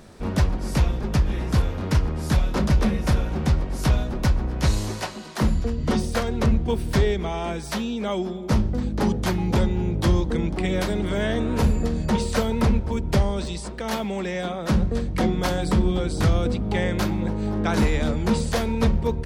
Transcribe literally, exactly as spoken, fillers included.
På femazina u Utundan dokum keren ven Mi son på dansiska mon lea Kem azur zodikem talea Mi son på